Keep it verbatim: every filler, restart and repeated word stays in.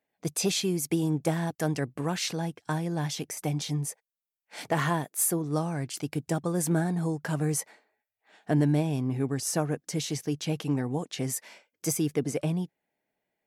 the tissues being dabbed under brush-like eyelash extensions, the hats so large they could double as manhole covers, and the men who were surreptitiously checking their watches to see if there was any